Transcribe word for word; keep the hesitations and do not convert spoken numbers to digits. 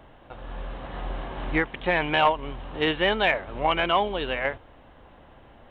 your pretend Melton is in there, one and only there.